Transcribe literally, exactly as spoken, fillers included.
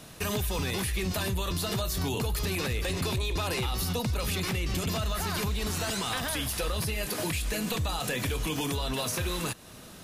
Gramofony, Puškin Time Warp za dvacku, koktejly, venkovní bary a vstup pro všechny do dvacet dva hodin zdarma. Přijď to rozjet už tento pátek do klubu nula nula sedm.